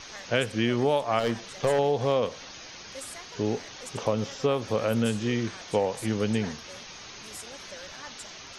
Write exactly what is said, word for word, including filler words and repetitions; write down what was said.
As before, I told her to conserve her energy for evening.